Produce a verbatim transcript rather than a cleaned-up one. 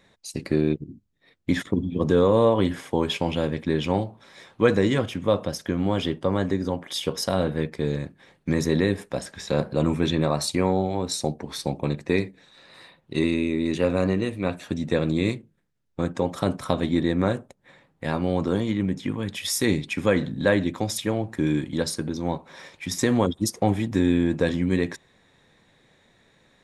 C'est que il faut vivre dehors, il faut échanger avec les gens. Ouais, d'ailleurs, tu vois, parce que moi, j'ai pas mal d'exemples sur ça avec euh, mes élèves, parce que ça, la nouvelle génération, cent pour cent connectée. Et j'avais un élève mercredi dernier, on était en train de travailler les maths, et à un moment donné, il me dit, ouais, tu sais, tu vois, il- là, il est conscient qu'il a ce besoin. Tu sais, moi, j'ai juste envie de d'allumer